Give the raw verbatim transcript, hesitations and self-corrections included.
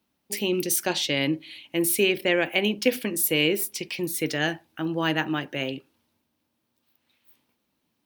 team discussion and see if there are any differences to consider and why that might be.